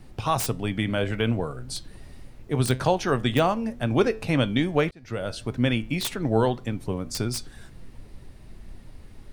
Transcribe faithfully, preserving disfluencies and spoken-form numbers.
possibly be measured in words. It was a culture of the young, and with it came a new way to dress with many Eastern world influences.